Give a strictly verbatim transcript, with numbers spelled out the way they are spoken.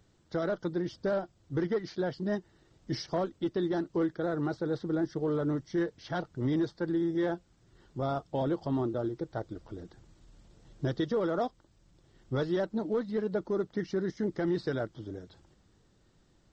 chora qidirishda birga ishlashni ishg'ol etilgan o'lkalar masalasi bilan shug'ullanuvchi Sharq ministrligiga va oliy qo'mondonlikka taklif qiladi. Natija o'laroq vaziyatni o'z yerida ko'rib tekshirish uchun komissiyalar tuziladi.